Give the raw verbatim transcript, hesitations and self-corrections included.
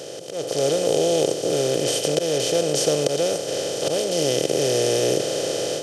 toprakların o e, üstünde yaşayan insanlara hangi e,